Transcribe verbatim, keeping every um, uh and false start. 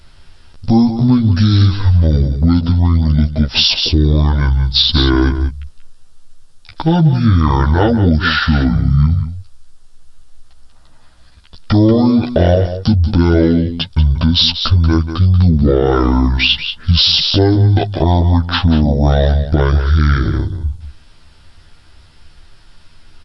Bergman gave him a withering look of scorn and said, "Come here and I will show you." Throwing off the belt and disconnecting the wires, he spun the armature around by hand.